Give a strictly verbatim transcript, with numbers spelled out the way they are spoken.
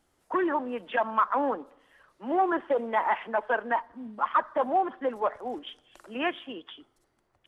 كلهم يتجمعون، مو مثلنا احنا صرنا حتى مو مثل الوحوش. ليش هيك؟